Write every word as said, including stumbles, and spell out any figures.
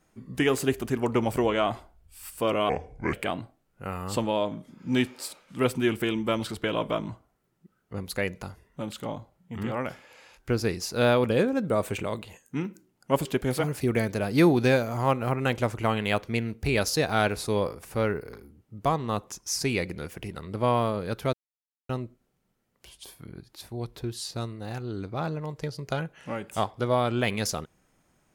dels riktat till vår dumma fråga förra veckan. Ja. Som var nytt Resident Evil-film. Vem ska spela vem? Vem ska inte? Vem ska inte mm. göra det? Precis, och det är väl ett bra förslag. Mm. Varför till P C? Varför gjorde jag inte det? Jo, det har, har den enkla förklaringen är att min P C är så förbannat seg nu för tiden. Det var, jag tror att den tjugoelva eller någonting sånt där. Right. Ja, det var länge sedan.